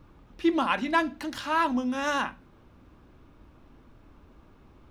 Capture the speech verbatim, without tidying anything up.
พี่หมาที่นั่งข้างๆมึงอ่ะ